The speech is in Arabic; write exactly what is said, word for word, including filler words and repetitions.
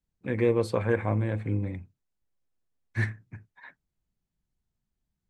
إجابة صحيحة مية في المية.